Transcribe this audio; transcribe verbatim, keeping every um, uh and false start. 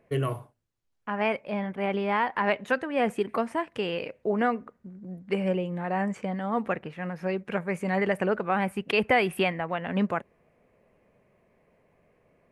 Que no. A ver, en realidad, a ver, yo te voy a decir cosas que uno desde la ignorancia, ¿no? Porque yo no soy profesional de la salud, que vamos a decir, ¿qué está diciendo? Bueno, no importa.